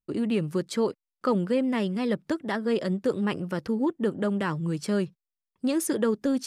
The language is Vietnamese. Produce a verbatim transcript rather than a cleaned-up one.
ưu điểm vượt trội, cổng game này ngay lập tức đã gây ấn tượng mạnh và thu hút được đông đảo người chơi. Những sự đầu tư